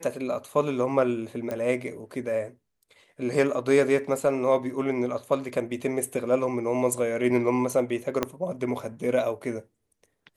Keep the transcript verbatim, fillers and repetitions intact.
بتاعت الأطفال اللي هم اللي في الملاجئ وكده يعني. اللي هي القضية ديت مثلا إن هو بيقول إن الأطفال دي كان بيتم استغلالهم من هم صغيرين، إن هم مثلا بيتاجروا في مواد مخدرة أو كده.